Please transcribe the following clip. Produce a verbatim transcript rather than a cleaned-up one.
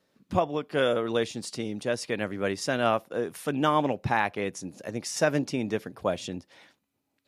public uh, relations team, Jessica and everybody, sent off uh, phenomenal packets and I think seventeen different questions.